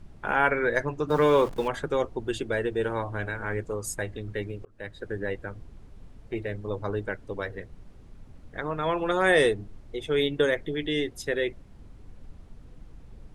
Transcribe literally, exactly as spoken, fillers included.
আর এখন তো ধরো তোমার সাথে আর খুব বেশি বাইরে বের হওয়া হয় না, আগে তো সাইক্লিং টাইক্লিং করতে একসাথে যাইতাম, ফ্রি টাইম গুলো ভালোই কাটতো বাইরে। এখন আমার মনে হয় এইসব ইনডোর অ্যাক্টিভিটি ছেড়ে